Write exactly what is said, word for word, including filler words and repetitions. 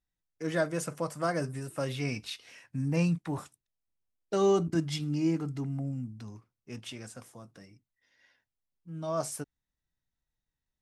Eu já vi essa foto várias vezes e falo, gente, nem por todo o dinheiro do mundo eu tiro essa foto aí. Nossa,